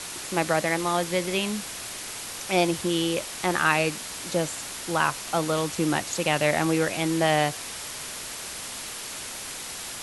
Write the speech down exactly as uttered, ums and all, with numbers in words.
my brother-in-law was visiting, and he and I just laughed a little too much together, and we were in the